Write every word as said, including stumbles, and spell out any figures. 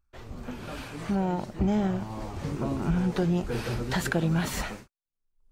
もうね、本当に助かります。